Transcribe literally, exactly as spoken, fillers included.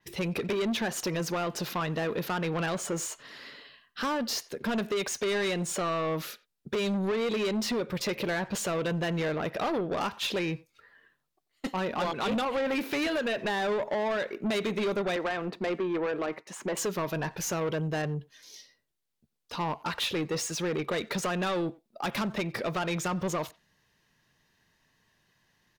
think it'd be interesting as well to find out if anyone else has had the, kind of the experience of being really into a particular episode and then you're like, oh, actually, I, I'm, I'm not really feeling it now. Or maybe the other way around, maybe you were like dismissive of an episode and then thought, actually, this is really great. Because I know, I can't think of any examples of